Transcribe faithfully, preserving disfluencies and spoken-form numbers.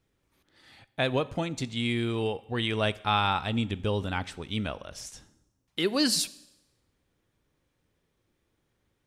At what point did you, were you like, uh, I need to build an actual email list? It was,